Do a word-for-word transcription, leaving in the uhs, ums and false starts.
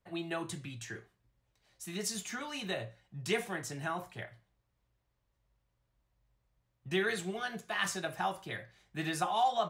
we know to be true. See, this is truly the difference in healthcare. There is one facet of healthcare that is all